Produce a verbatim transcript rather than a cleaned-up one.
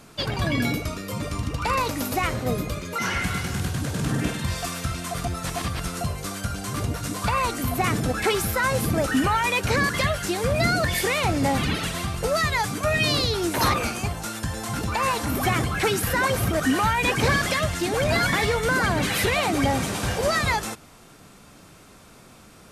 Exactly. Exactly. Precisely. Mordecai, don't you know, Trin? What a breeze! Exactly. Precisely. Mordecai, don't you know? Are you mine, Trin? What a